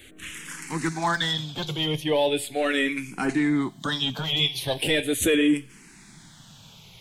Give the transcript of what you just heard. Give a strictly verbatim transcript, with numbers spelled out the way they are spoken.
Well, good morning. Good to be with you all this morning. I do bring you greetings from Kansas City.